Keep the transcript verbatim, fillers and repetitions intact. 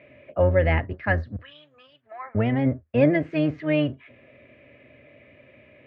over that, because we need more women in the C-suite.